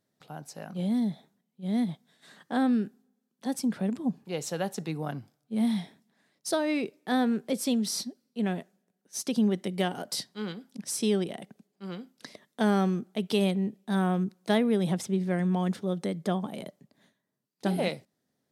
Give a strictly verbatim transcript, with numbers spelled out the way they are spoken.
plants out. Yeah, yeah. Um, that's incredible. Yeah, so that's a big one. Yeah. So um, it seems, you know, sticking with the gut, mm. celiac, mm-hmm. um, again, um, they really have to be very mindful of their diet, don't yeah. they?